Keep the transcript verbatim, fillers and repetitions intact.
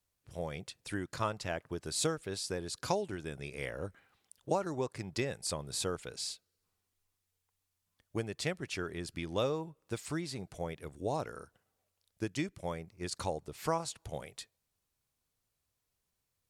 point through contact with a surface that is colder than the air, water will condense on the surface. When the temperature is below the freezing point of water, the dew point is called the frost point.